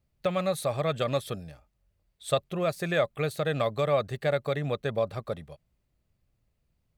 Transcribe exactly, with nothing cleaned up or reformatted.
ବର୍ତ୍ତମାନ ସହର ଜନଶୂନ୍ୟ, ଶତୃ ଆସିଲେ ଅକ୍ଳେଶରେ ନଗର ଅଧିକାର କରି ମୋତେ ବଧ କରିବ ।